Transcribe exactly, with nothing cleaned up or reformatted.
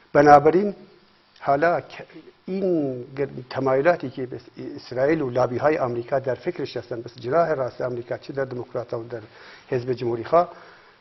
بنابراین حالا این تمایلاتی که به اسرائیل و لابی های آمریکا در فکرش هستند، بس جناح راست آمریکا، چه در دموکرات و در حزب جمهوری خواه،